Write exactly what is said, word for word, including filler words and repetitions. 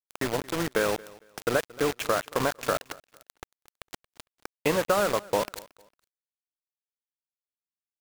If you want to rebuild, select Build Track from F Track. In a dialog box,